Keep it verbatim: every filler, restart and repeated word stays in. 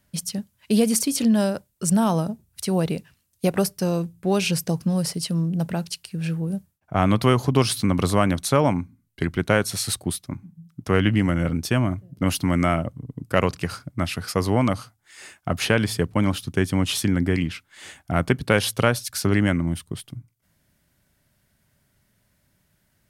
И я действительно знала в теории. Я просто позже столкнулась с этим на практике вживую. А, но твое художественное образование в целом переплетается с искусством. Твоя любимая, наверное, тема, потому что мы на коротких наших созвонах общались, и я понял, что ты этим очень сильно горишь. А ты питаешь страсть к современному искусству.